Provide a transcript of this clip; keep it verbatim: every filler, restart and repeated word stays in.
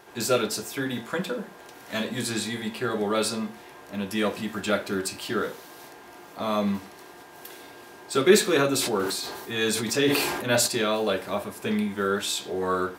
is that it's a three D printer and it uses U V curable resin and a D L P projector to cure it. Um, so basically how this works is we take an S T L like off of Thingiverse or